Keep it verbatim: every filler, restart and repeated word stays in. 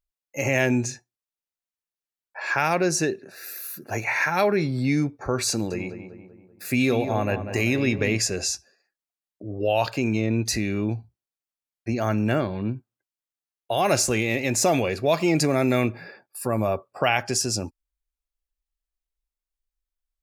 And how does it, like, how do you personally feel on a daily basis walking into the unknown? Honestly, in, in some ways, walking into an unknown from a practices and